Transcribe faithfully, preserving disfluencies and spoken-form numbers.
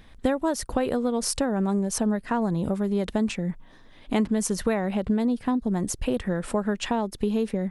There was quite a little stir among the summer colony over the adventure, and Missus Ware had many compliments paid her for her child's behavior.